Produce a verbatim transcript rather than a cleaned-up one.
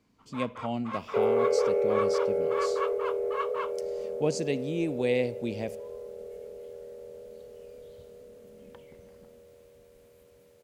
upon the hearts that God has given us? Was it a year where we have